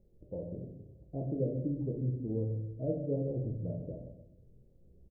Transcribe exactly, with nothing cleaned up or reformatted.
After that, please put me store. I was going to open Snapchat.